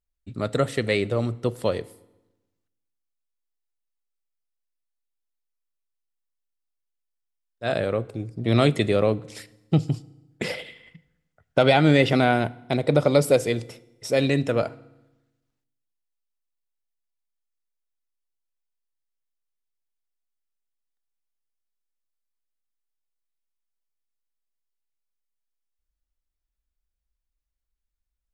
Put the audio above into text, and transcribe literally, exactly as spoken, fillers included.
ما تروحش بعيد، هو من التوب فايف. لا يا راجل، يونايتد يا راجل. طب يا عم ماشي، انا انا كده خلصت اسئلتي، اسألني انت بقى.